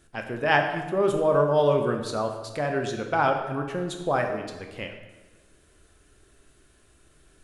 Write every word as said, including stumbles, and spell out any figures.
After that, he throws water all over himself, scatters it about, and returns quietly to the camp.